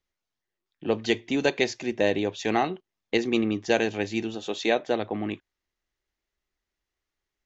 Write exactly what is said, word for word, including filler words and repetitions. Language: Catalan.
L'objectiu d'aquest criteri opcional és minimitzar els residus associats a la comunicació.